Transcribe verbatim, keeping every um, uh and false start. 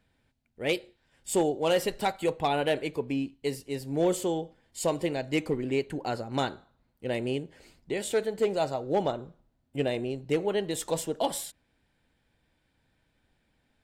right? So when I say talk your partner, them, it could be is is more so something that they could relate to as a man. You know what I mean? There's certain things as a woman, you know what I mean, they wouldn't discuss with us.